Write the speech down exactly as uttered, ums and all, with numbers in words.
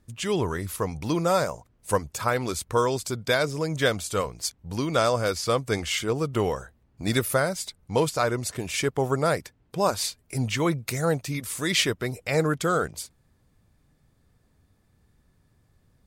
Jewelry from Blue Nile. From timeless pearls to dazzling gemstones, Blue Nile has something she'll adore. Need it fast? Most items can ship overnight. Plus, enjoy guaranteed free shipping and returns.